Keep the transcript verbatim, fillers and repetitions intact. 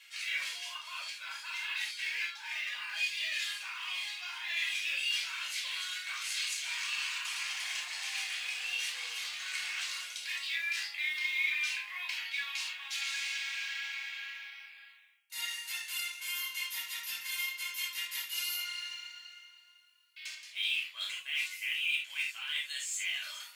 Hey, welcome back to ninety-eight point five The Cell.